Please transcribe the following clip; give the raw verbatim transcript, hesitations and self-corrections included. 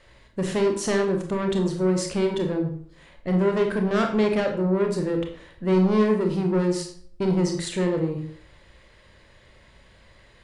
The faint sound of Thornton's voice came to them, and though they could not make out the words of it, they knew that he was in his extremity.